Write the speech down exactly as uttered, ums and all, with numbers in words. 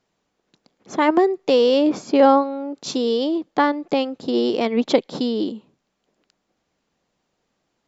Simon Tay Seong Chee Tan Teng Kee and Richard Kee